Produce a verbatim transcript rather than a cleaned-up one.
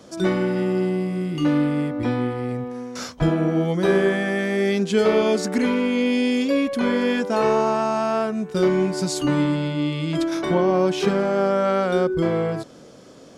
sleeping. Home angels greet with anthems sweet, while shepherds